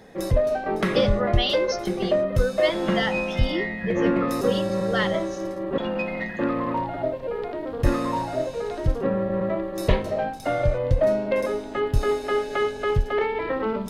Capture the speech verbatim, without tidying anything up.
It remains to be proven that P is a complete lattice.